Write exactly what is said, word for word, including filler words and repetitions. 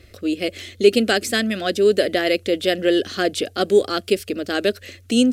हुई है। लेकिन पाकिस्तान में मौजूद डायरेक्टर जनरल हज अबू आकिफ के मुताबिक तीन